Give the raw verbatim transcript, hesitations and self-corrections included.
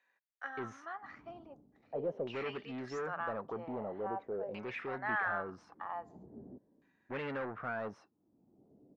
Um, is, من خیلی I guess, a little bit easier than it would be in a literature or English field, because winning a Nobel Prize